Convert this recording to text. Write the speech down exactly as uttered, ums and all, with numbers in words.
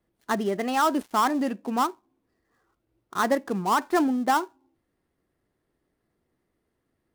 அது எதனையாவது சார்ந்திருக்குமா? அதற்கு மாற்றம் உண்டா?